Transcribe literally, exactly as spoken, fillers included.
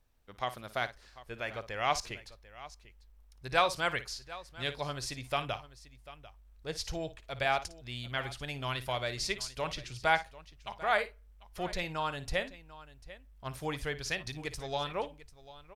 apart from the fact that they got their ass kicked. The Dallas Mavericks, the Oklahoma City Thunder. Let's talk about the Mavericks winning ninety-five eighty-six. Doncic was back. Not great. fourteen, nine, and ten on forty-three percent. Didn't get to the line at all.